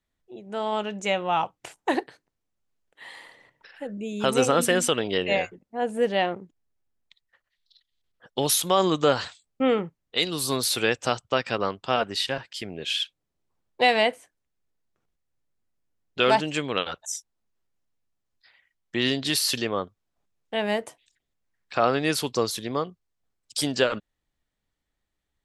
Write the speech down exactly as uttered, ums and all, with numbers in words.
Doğru cevap. Hadi yine Hazırsan senin sorun geliyor. iyisin. Hazırım. Osmanlı'da Hı, en uzun süre tahtta kalan padişah kimdir? evet. Baş. Dördüncü Murat, birinci Süleyman, Evet. Kanuni Sultan Süleyman, ikinci